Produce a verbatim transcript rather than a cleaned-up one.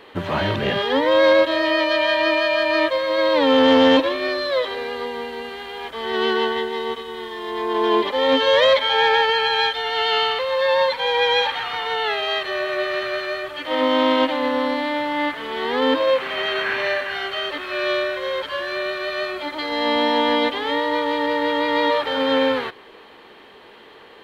The violin.